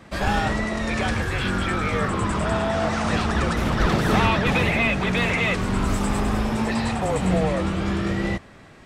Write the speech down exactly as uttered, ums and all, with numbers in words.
Uh, we got condition two here. Uh, condition two. Uh, we've been hit. We've been hit. This is four four.